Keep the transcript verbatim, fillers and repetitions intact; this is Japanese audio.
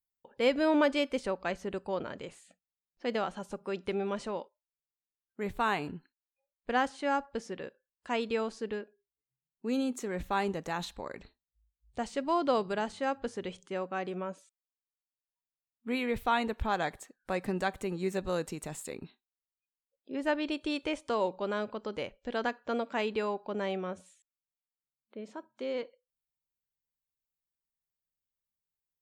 例文を交えて紹介するコーナーです。それでは早速行ってみましょう。refine ブラッシュアップする、改良する。We need to refine the dashboard. ダッシュボードをブラッシュアップする必要があります。re-refine the product by conducting usability testing. ユーザビリティテストを行うことでプロダクトの改良を行います。で、さて、